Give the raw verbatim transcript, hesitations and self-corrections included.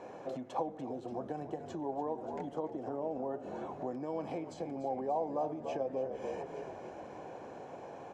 Utopianism. We're going to get to a world, utopia in her own word, where no one hates anymore. We all love each other.